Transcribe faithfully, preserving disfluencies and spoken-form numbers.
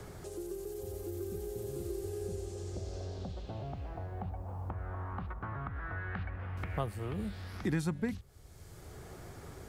まず It is a big